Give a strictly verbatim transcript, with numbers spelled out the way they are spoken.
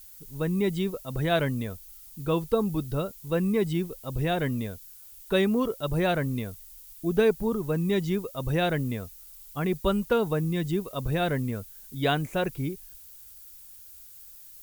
वन्यजीव अभयारण्य, गौतम बुद्ध वन्यजीव अभयारण्य, कैमूर अभयारण्य, उदयपूर वन्यजीव अभयारण्य आणि पंत वन्यजीव अभयारण्य यांसारखी